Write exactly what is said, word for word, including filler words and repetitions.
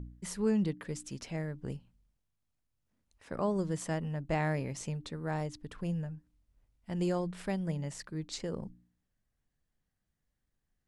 This wounded Christy terribly, for all of a sudden a barrier seemed to rise between them, and the old friendliness grew chilled.